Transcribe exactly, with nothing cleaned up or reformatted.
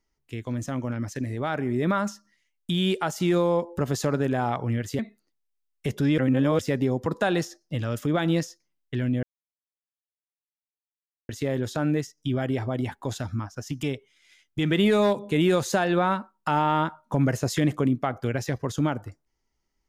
que comenzaron con almacenes de barrio y demás, y ha sido profesor de la universidad. Estudió en la Universidad Diego Portales, en la Adolfo Ibáñez, en la Universidad de los Andes y varias, varias cosas más. Así que bienvenido, querido Salva, a Conversaciones con Impacto. Gracias por sumarte.